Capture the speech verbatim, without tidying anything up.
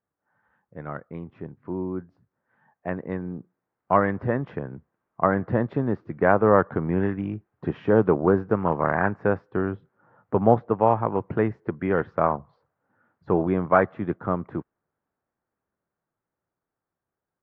in our ancient foods, and in our intention. Our intention is to gather our community, to share the wisdom of our ancestors, but most of all, have a place to be ourselves. So we invite you to come to